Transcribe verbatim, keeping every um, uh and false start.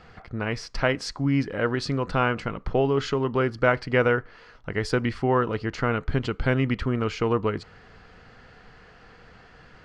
Nice tight squeeze every single time, trying to pull those shoulder blades back together. Like I said before, like you're trying to pinch a penny between those shoulder blades.